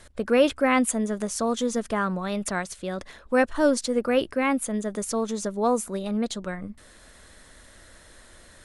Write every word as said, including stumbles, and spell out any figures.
The great-grandsons of the soldiers of Galmoy and Sarsfield were opposed to the great-grandsons of the soldiers of Wolseley and Michelburn.